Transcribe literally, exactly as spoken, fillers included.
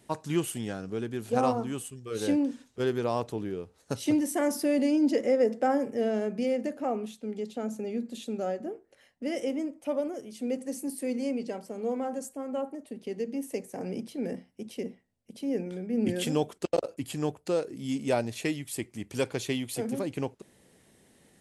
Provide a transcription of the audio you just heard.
Patlıyorsun yani. Böyle bir Ya ferahlıyorsun böyle. şimdi Böyle bir rahat oluyor. Şimdi sen söyleyince evet ben e, bir evde kalmıştım geçen sene yurt dışındaydım ve evin tavanı şimdi metresini söyleyemeyeceğim sana. Normalde standart ne Türkiye'de bir seksen mi iki mi? iki iki yirmi mi iki bilmiyorum. nokta iki nokta y- yani şey yüksekliği, plaka şey Hı yüksekliği hı. falan iki nokta